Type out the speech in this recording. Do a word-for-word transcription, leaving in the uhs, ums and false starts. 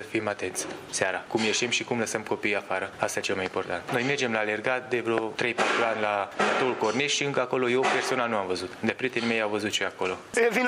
Fim atenți seara, cum ieșim și cum lăsăm copiii afară. Asta e cel mai important. Noi mergem la alergat de vreo trei patru ani la Platoul Corneș și încă acolo eu personal nu am văzut. De prietenii mei au văzut și acolo.